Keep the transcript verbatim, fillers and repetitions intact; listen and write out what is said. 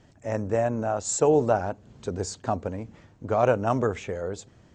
and then uh, sold that to this company, got a number of shares,